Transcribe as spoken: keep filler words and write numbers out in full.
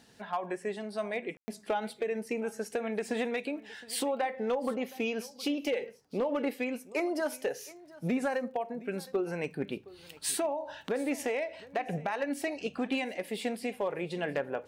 how decisions are made. It means transparency in the system and decision making, so that nobody feels cheated, nobody feels injustice. These are important principles in equity. So when we say that balancing equity and efficiency for regional development,